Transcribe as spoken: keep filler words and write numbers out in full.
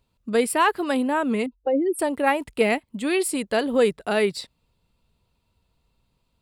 बैसाख महिनामे पहिल संक्रान्तिकेँ जूड़शीतल होइत अछि।